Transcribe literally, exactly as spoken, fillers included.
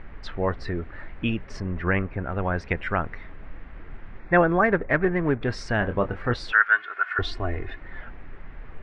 for to eat and drink and otherwise get drunk. Now, in light of everything we've just said about the first servant or the first slave,